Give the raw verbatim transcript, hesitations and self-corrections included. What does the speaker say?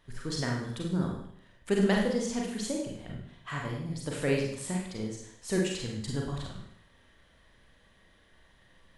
which was now left alone, for the Methodist had forsaken him, having, as the phrase of the sect is, searched him to the bottom.